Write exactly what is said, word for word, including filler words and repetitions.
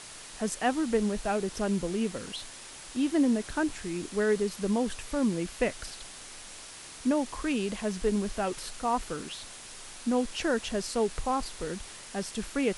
has ever been without its unbelievers, even in the country where it is the most firmly fixed. No creed has been without scoffers. No church has so prospered as to free